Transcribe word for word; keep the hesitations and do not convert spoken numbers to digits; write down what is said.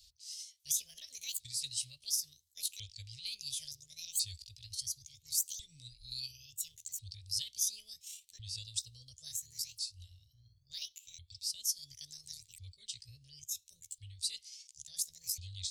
Спасибо огромное. Давайте перед следующим вопросом очень короткое объявление. Еще раз благодарю всех, кто прямо сейчас смотрит наш стрим, и тем, кто смотрит в записи его. Помните о том, что было бы классно нажать на лайк, подписаться на канал, нажать на колокольчик и выбрать пункт меню все, для того, чтобы наши дальнейшие